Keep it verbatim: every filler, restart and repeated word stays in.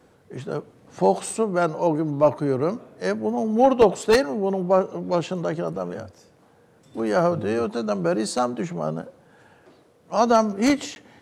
İşte Fox'u ben o gün bakıyorum. E bunun Murdoch değil mi? Bunun başındaki adam ya. Bu Yahudi öteden beri İslam düşmanı. Adam hiç